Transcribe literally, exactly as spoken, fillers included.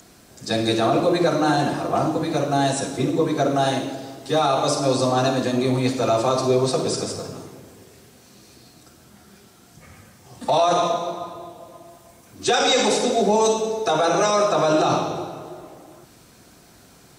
जंग जमल को भी करना है, नहरवान को भी करना है, सफीन को भी करना है, क्या आपस में उस ज़माने में जंगें हुई, इख्तलाफात हुए, वो सब डिस्कस करना। और जब ये गुफ्तगू हो तबर्रा और तवल्ला,